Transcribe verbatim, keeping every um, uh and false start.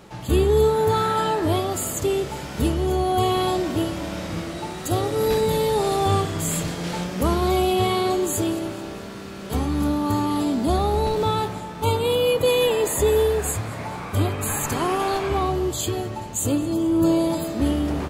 Sing with me.